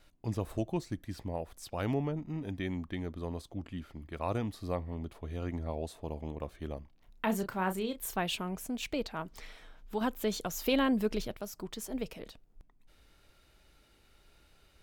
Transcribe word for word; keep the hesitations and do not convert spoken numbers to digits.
Unser Fokus liegt diesmal auf zwei Momenten, in denen Dinge besonders gut liefen, gerade im Zusammenhang mit vorherigen Herausforderungen oder Fehlern. Also quasi zwei Chancen später. Wo hat sich aus Fehlern wirklich etwas Gutes entwickelt?